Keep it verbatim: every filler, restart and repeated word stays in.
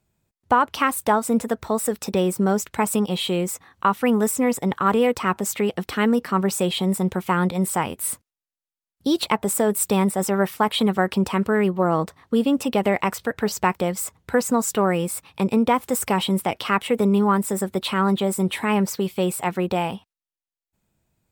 Bobcast delves into the pulse of today's most pressing issues, offering listeners an audio tapestry of timely conversations and profound insights. Each episode stands as a reflection of our contemporary world, weaving together expert perspectives, personal stories, and in-depth discussions that capture the nuances of the challenges and triumphs we face every day.